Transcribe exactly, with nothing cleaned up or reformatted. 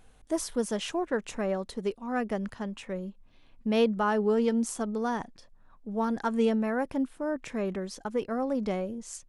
This was a shorter trail to the Oregon Country, made by William Sublette, one of the American fur traders of the early days.